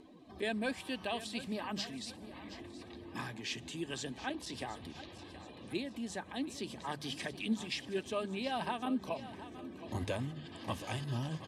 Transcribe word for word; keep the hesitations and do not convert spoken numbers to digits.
Wer möchte, darf sich mir anschließen. Magische Tiere sind einzigartig. Wer diese Einzigartigkeit in sich spürt, soll näher herankommen. Und dann, auf einmal,